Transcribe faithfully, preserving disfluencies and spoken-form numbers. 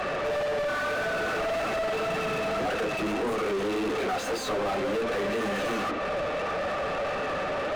markabkii ugu horreeyey ganacsato Soomaaliyeed ay leeyihiin